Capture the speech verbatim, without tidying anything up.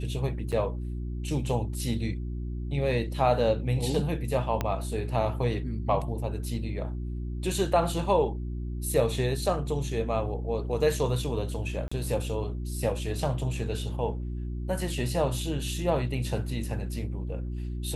就是会比较注重纪律，因为他的名声会比较好嘛，所以他会保护他的纪律啊。就是当时候小学上中学嘛，我我我在说的是我的中学啊，就是小时候小学上中学的时候，那些学校是需要一定成绩才能进入的。